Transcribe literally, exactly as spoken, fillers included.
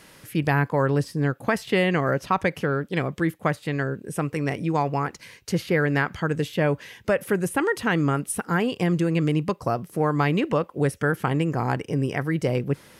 feedback or listener question or a topic or, you know, a brief question or something that you all want to share in that part of the show. But for the summertime months, I am doing a mini book club for my new book, Whisper, Finding God in the Everyday, which